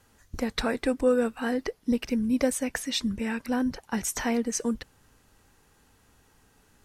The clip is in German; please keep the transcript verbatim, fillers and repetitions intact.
Der Teutoburger Wald liegt im niedersächsischen Bergland als Teil des Unter